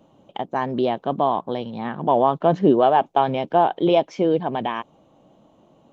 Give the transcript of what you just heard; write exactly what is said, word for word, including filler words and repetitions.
อาจารย์เบียร์ก็บอกอะไรเงี้ยเขาบอกว่าก็ถือว่าแบบตอนเนี้ยก็เรียกชื่อธรรมดา